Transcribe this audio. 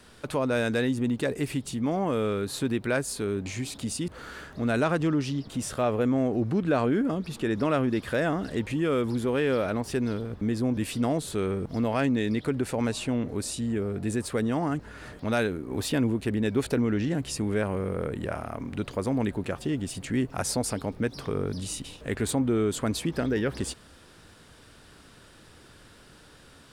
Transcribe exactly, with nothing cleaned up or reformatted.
Le laboratoire d'analyse médicale, effectivement, euh, se déplace euh, jusqu'ici. On a la radiologie qui sera vraiment au bout de la rue, hein, puisqu'elle est dans la rue des Crêts. Hein, et puis, euh, vous aurez euh, à l'ancienne maison des finances, euh, on aura une, une école de formation aussi euh, des aides-soignants. Hein. On a aussi un nouveau cabinet d'ophtalmologie hein, qui s'est ouvert euh, il y a deux trois ans dans l'écoquartier et qui est situé à cent cinquante mètres euh, d'ici. Avec le centre de soins de suite, hein, d'ailleurs, qui est